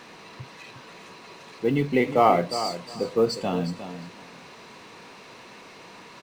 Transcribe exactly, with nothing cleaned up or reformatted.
When you play cards the first time,